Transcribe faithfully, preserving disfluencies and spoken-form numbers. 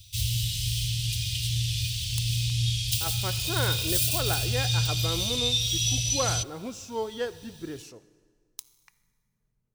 Afasa ne kola ye ahabamunu ikuku a na husuo ye bibre so.